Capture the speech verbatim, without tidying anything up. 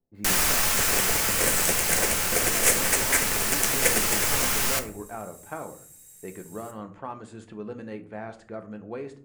Were out of power. They could run on promises to eliminate vast government waste